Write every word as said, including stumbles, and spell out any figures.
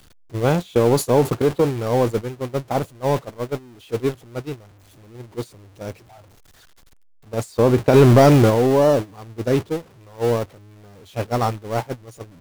ماشي. هو بص، هو فكرته ان هو ذا بينجون ده، انت عارف ان هو كان راجل شرير في المدينه، في مدينه جوثام، انت اكيد عارف. بس هو بيتكلم بقى ان هو عن بدايته، ان هو كان شغال عند واحد مثلا